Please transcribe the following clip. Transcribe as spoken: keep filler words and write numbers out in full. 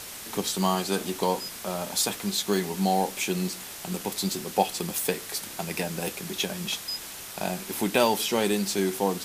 customizer, you've got uh, a second screen with more options, and the buttons at the bottom are fixed, and again they can be changed. Uh, if we delve straight into, for